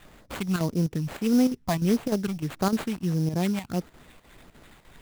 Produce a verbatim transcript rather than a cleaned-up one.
Сигнал интенсивный, помехи от других станций и замирание от